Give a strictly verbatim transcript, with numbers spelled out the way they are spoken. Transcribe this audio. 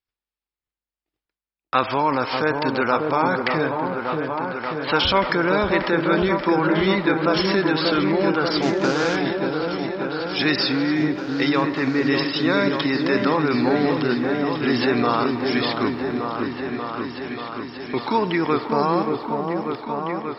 Avant la fête de la Pâque, sachant que l'heure était venue pour lui de passer de ce monde à son Père, Jésus, ayant aimé les siens qui étaient dans le monde, les aima jusqu'au bout. Au cours du repas,